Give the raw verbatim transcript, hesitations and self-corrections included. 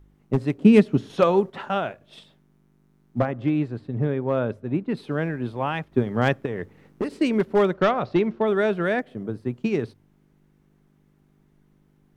And Zacchaeus was so touched by Jesus and who he was that he just surrendered his life to him right there. This is even before the cross, even before the resurrection. But Zacchaeus